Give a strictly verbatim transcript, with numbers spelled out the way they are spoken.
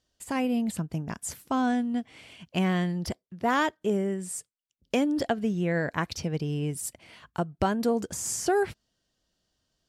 exciting, something that's fun. And that is end of the year activities, a bundled surf